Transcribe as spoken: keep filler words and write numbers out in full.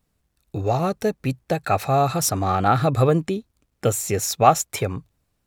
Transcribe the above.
वातपित्तकफाः समानाः भवन्ति तस्य स्वास्थ्यं